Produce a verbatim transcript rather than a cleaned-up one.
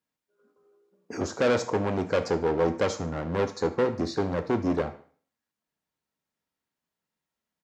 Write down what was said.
Euskaraz komunikatzeko gaitasuna neurtzeko diseinatu dira.